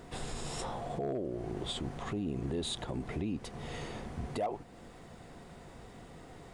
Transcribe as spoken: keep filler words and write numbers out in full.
whole, supreme, this complete doubt